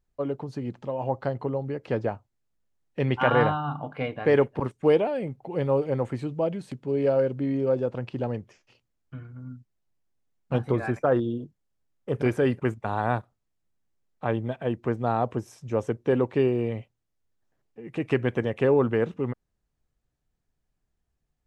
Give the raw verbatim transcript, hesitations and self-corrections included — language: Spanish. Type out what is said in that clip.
probable conseguir trabajo acá en Colombia que allá, en mi carrera. Ah, ok, dale. Pero por fuera, en, cu- en, o- en oficios varios, sí podía haber vivido allá tranquilamente. Ujú. Así, Entonces dale. ahí, entonces ahí Perfecto. pues nada, ahí, na- ahí pues nada, pues yo acepté lo que, que, que me tenía que devolver, pues